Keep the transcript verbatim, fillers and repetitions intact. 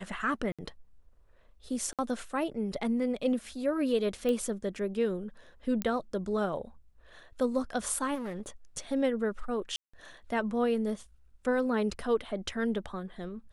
have happened. He saw the frightened and then infuriated face of the dragoon who dealt the blow, the look of silent, timid reproach that boy in the fur-lined coat had turned upon him,